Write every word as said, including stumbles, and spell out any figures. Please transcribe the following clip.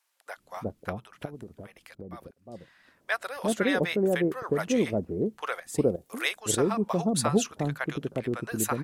D'accord. D'accord. Kabudurtat, Medical Babad. මේ අතර ඕස්ට්‍රේලියාවේ federal රජයේ පුරවැසි රේගු සහ බහුසංස්කෘතික කටයුතු පිළිබඳ සහය